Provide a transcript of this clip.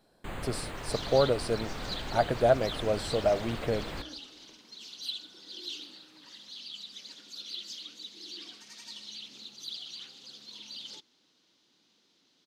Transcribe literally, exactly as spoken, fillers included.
to support us in academics was so that we could